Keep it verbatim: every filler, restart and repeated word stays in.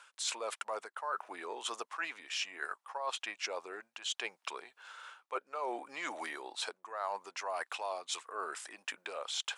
left by the cartwheels of the previous year crossed each other distinctly, but no new wheels had ground the dry clods of earth into dust.